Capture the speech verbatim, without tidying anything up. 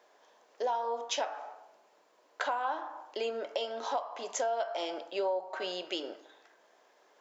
Lau Chiap Khai, Lim Eng Hock Peter, and Yeo Hwee Bin.